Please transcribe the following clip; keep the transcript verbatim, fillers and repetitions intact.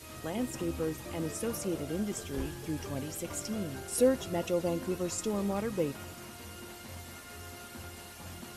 landscapers, and associated industry through twenty sixteen. Search Metro Vancouver Stormwater Bay